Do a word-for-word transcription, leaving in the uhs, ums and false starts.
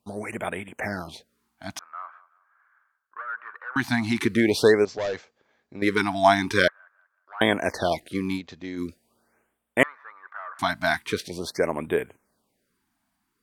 I'm gonna weigh about eighty pounds. That's enough. Runner did everything he could do to save his life in the event of a lion attack. Lion attack, you need to do anything in your power to fight back, just as this gentleman did.